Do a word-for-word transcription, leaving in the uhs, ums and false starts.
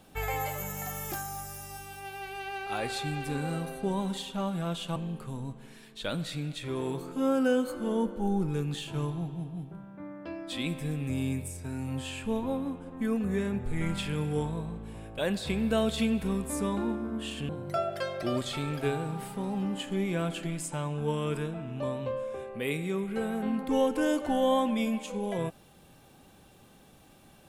爱情的火烧呀伤口，相信酒喝了后不能收。记得你曾说永远陪着我，但情到尽头总是无情的风吹呀吹散我的梦，没有人躲得过明着。